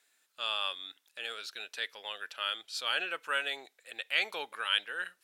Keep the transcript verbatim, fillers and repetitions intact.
um, and it was going to take a longer time. So I ended up renting an angle grinder